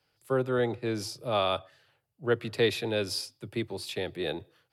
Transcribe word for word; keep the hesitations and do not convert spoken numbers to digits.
furthering his uh, reputation as the people's champion.